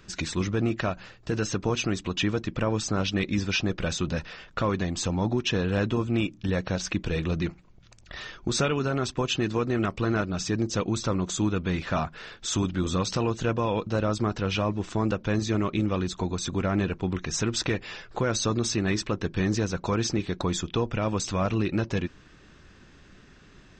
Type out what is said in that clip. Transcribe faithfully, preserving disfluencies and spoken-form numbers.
službenika, te da se počnu isplaćivati pravosnažne izvršne presude, kao i da im se omoguće redovni ljekarski pregledi. U Sarajevu danas počne dvodnevna plenarna sjednica Ustavnog suda B i H. Sud bi uz ostalo trebao da razmatra žalbu Fonda penziono-invalidskog osiguranja Republike Srpske, koja se odnosi na isplate penzija za korisnike koji su to pravo ostvarili na teritoriju